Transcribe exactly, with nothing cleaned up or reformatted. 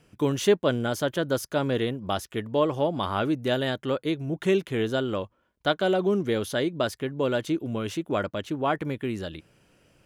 एकुणशे पन्नासाच्या दसकामेरेन बास्केटबॉल हो महाविद्यालयांतलो एक मुखेल खेळ जाल्लो, ताका लागून वेवसायीक बास्केटबॉलाची उमळशीक वाडपाची वाट मेकळी जाली.